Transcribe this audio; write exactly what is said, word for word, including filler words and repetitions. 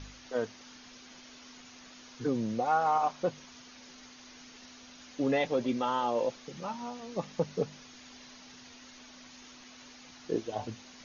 Evet. Mao. Un eco di Mao. Mao. Esatto.